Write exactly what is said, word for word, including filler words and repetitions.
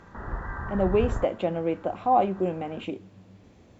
and the waste that generated how are you going to manage it